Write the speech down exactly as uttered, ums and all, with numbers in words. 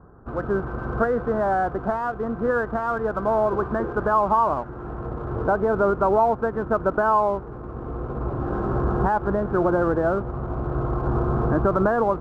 which is creating uh, the, cav the interior cavity of the mold, which makes the bell hollow. They'll give the, the wall thickness of the bell half an inch or whatever it is, and so the metal is